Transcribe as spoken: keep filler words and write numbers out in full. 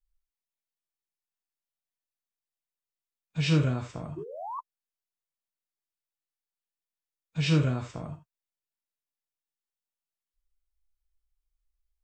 A girafa. A girafa.